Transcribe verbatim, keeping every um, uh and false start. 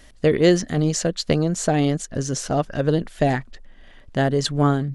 there is any such thing in science as a self-evident fact, that is one